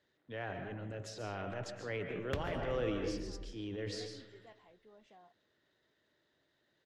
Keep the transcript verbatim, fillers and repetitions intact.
Yeah, you know, that's uh, that's great. The reliability is, is key. There's